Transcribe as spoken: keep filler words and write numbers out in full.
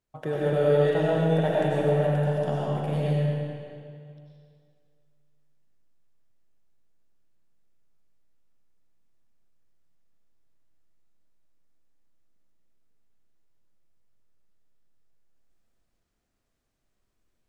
rápido, pero era muy práctico igualmente cuando estaba más pequeño.